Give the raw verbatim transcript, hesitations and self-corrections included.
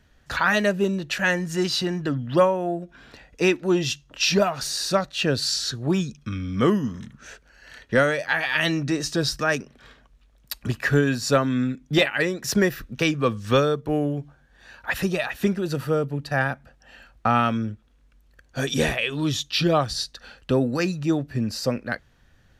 kind of in the transition, the roll. It was just such a sweet move, you know, and it's just like, because, um, yeah, I think Smith gave a verbal, I think, it, I think it was a verbal tap, um, uh, yeah, it was just the way Gilpin sunk that